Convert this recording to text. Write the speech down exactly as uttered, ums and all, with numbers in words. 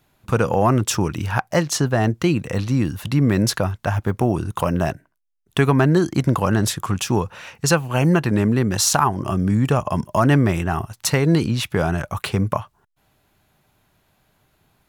på det overnaturlige har altid været en del af livet for de mennesker, der har beboet Grønland. Dykker man ned i den grønlandske kultur, ja, så vrimler det nemlig med sagn og myter om åndemalere, talende isbjørne og kæmper.